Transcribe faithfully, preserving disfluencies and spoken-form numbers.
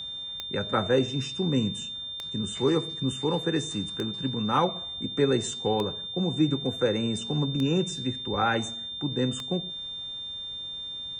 E através de instrumentos que nos, foi, que nos foram oferecidos pelo tribunal e pela escola, como videoconferência, como ambientes virtuais, pudemos concluir